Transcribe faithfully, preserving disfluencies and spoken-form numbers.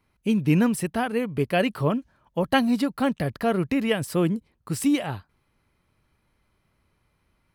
ᱤᱧ ᱫᱤᱱᱟᱹᱢ ᱥᱮᱛᱟᱜ ᱨᱮ ᱵᱮᱠᱟᱨᱤ ᱠᱷᱚᱱ ᱚᱴᱟᱝ ᱦᱤᱡᱩᱜ ᱠᱟᱱ ᱴᱟᱴᱠᱟ ᱨᱩᱴᱤ ᱨᱮᱭᱟᱜ ᱥᱚᱧ ᱠᱩᱥᱤᱭᱟᱜᱼᱟ ᱾